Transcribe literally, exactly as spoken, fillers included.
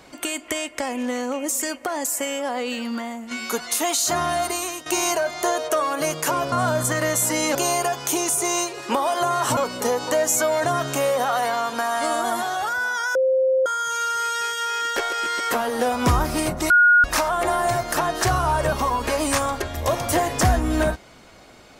किते कल उस पासे आई मैं कुछ शायरी की रत तो लिखा हाजिर सी के रखी सी मौला होते ते सोना के आया मैं कल माही दी खाना अखा चार हो गई उथे जन्नत